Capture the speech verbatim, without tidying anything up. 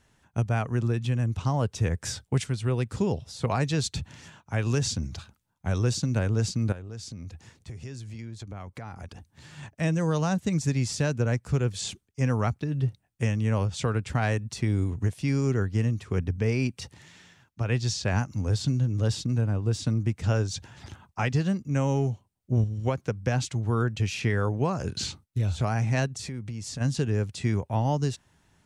about religion and politics, which was really cool. So I just, I listened. I listened, I listened, I listened to his views about God. And there were a lot of things that he said that I could have interrupted and, you know, sort of tried to refute or get into a debate. But I just sat and listened and listened and I listened because I didn't know what the best word to share was. Yeah. So I had to be sensitive to all this